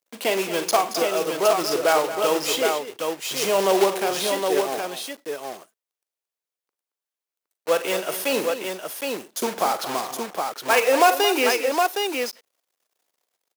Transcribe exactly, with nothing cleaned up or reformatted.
You can't even talk to other brothers about dope shit. Dope shit. You don't know what kind of shit. You don't know what kind of shit they're on. But in Afeni, but in Afeni, Tupac's mom, Tupac's mom. Like, and my thing is, and my thing is.